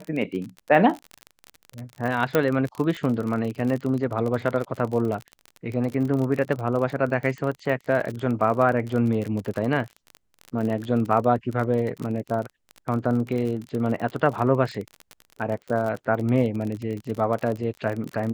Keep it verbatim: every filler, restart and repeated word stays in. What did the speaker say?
Fascinating, তাই না? হ্যাঁ আসলে মানে খুবই সুন্দর, মানে এখানে তুমি যে ভালোবাসাটার কথা বললা, এখানে কিন্তু মুভিটাতে ভালোবাসাটা দেখাইছে হচ্ছে একটা একজন বাবা আর একজন মেয়ের মধ্যে, তাই না? মানে একজন বাবা কিভাবে মানে তার সন্তানকে যে মানে এতটা ভালোবাসে, আর একটা তার মেয়ে মানে যে যে বাবাটা যে টাইম টাইম